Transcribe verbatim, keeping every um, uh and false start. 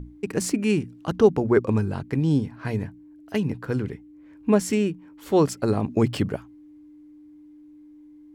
ꯋꯤꯛ ꯑꯁꯤꯒꯤ ꯑꯇꯣꯞꯄ ꯋꯦꯕ ꯑꯃ ꯂꯥꯛꯀꯅꯤ ꯍꯥꯏꯅ ꯑꯩꯅ ꯈꯜꯂꯨꯔꯦ꯫ ꯃꯁꯤ ꯐꯣꯜꯁ ꯑꯂꯥꯔꯝ ꯑꯣꯏꯈꯤꯕ꯭ꯔꯥ?